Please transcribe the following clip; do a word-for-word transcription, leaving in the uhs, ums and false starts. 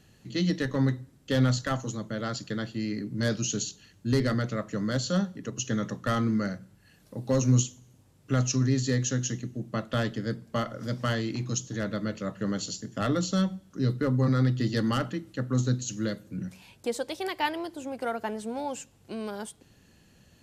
Και γιατί ακόμα και ένα σκάφος να περάσει και να έχει μέδουσες λίγα μέτρα πιο μέσα, γιατί όπως και να το κάνουμε, ο κόσμος πλατσουρίζει έξω-έξω εκεί που πατάει και δεν, δεν πάει είκοσι με τριάντα μέτρα πιο μέσα στη θάλασσα, η οποία μπορεί να είναι και γεμάτη και απλώς δεν τις βλέπουν. Και σε ό,τι έχει να κάνει με τους μικροοργανισμούς,